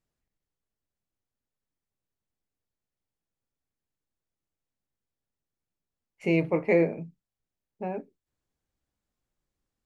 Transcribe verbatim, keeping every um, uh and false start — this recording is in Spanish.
Sí, porque... ¿eh?